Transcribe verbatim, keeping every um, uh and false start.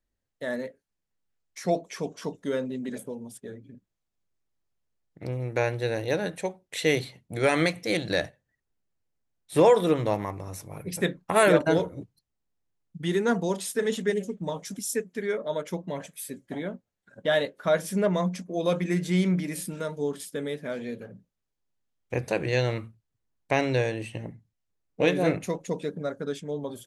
Yani çok çok çok güvendiğim birisi olması gerekiyor. Hmm, bence de. Ya da çok şey güvenmek değil de zor durumda olmam lazım harbiden. İşte ya bu Harbiden birinden borç isteme işi beni çok mahcup hissettiriyor ama çok mahcup hissettiriyor. Yani karşısında mahcup olabileceğim birisinden borç istemeyi tercih ederim. e tabii canım. Ben de öyle düşünüyorum. O O yüzden yüzden çok çok yakın arkadaşım olmadı